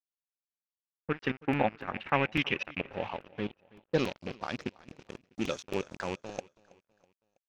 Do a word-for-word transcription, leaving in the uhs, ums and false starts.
去政府網站抄一啲其實無可厚非，一來冇版權，二來數量夠多。